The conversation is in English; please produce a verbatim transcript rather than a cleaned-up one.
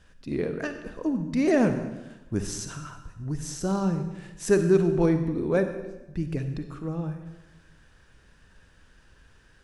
Dear, and oh dear, with sob and with sigh, said Little Boy Blue, and began to cry.